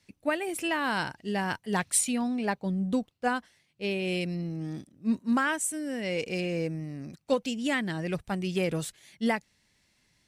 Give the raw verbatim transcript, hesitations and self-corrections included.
¿Cuál es la, la, la acción, la conducta eh, más eh, eh, cotidiana de los pandilleros? La